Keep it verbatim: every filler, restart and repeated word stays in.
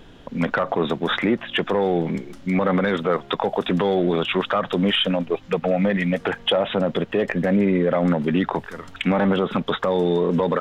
nekako zaposliti, čeprav moram reči, da tako kot je bilo v štartu mišljeno, da, da bomo imeli nekaj časa na pretek, ga ni ravno veliko, ker moram reči, da sem postal dobra